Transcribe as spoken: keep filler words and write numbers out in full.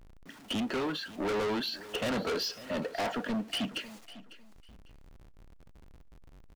ginkgos, willows, cannabis, and African teak.